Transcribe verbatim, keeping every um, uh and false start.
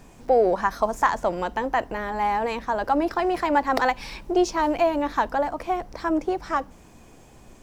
ปู่ค่ะเขาสะสมมาตั้งแต่นานแล้วเลยค่ะแล้วก็ไม่ค่อยมีใครมาทำอะไรดิฉันเองอะค่ะก็เลยโอเคทำที่พัก